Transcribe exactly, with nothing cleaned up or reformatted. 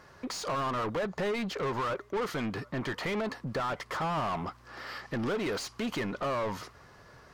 Links are on our webpage over at orphaned entertainment dot com. And Lydia, speaking of